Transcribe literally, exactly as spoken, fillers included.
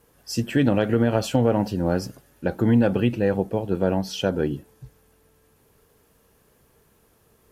Située dans l'agglomération valentinoise, la commune abrite l'aéroport de Valence-Chabeuil.